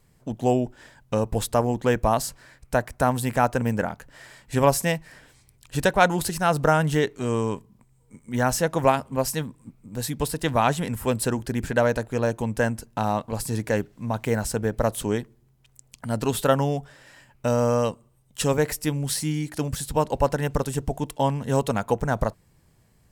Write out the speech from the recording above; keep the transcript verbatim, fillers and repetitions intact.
útlou postavou, útlej pas, tak tam vzniká ten mindrák. Že vlastně, že taková dvoustečná zbraň, že uh, já si jako vla, vlastně ve své podstatě vážím influencerů, kteří předávají takovýhle content a vlastně říkají, makej na sebe, pracuj. Na druhou stranu uh, člověk s tím musí k tomu přistupovat opatrně, protože pokud on jeho to nakopne a pracuje,